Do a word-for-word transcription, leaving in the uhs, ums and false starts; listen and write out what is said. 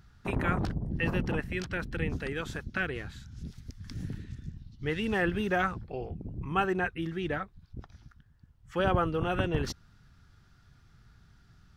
es de trescientas treinta y dos hectáreas. Medina Elvira o Madinat Elvira fue abandonada en el